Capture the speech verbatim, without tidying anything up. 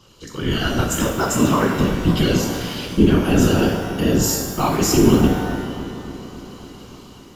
Yeah, that's the, that's the hard thing because, you know, as a as obviously one of the